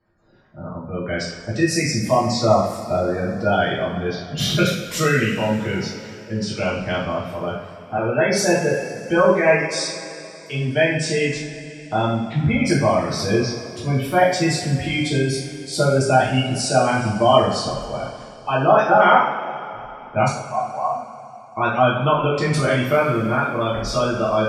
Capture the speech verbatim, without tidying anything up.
Oh, well, guys, I did see some fun stuff uh, the other day on this just truly bonkers Instagram account I follow. Uh, but they said that Bill Gates invented um, computer viruses to infect his computers so as that he could sell antivirus software. I like that. That's the fun one. I, I've not looked into it any further than that, but I've decided that I